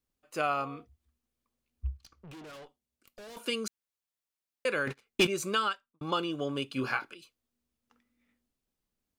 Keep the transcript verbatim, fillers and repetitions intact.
um, you know, all things considered, it is not money will make you happy.